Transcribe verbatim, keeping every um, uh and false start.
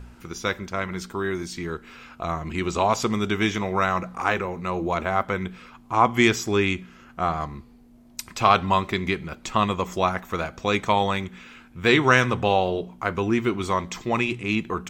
for the second time in his career this year. Um, he was awesome in the divisional round. I don't know what happened. Obviously, um, Todd Monken getting a ton of the flack for that play calling. They ran the ball, I believe it was on twenty-eight or